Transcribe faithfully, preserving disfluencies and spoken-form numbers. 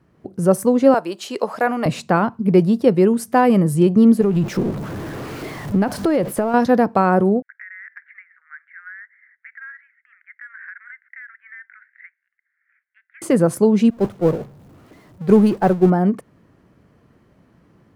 zasloužila větší ochranu než ta, kde dítě vyrůstá jen s jedním z rodičů. Nadto je celá řada párů, si zaslouží podporu. Druhý argument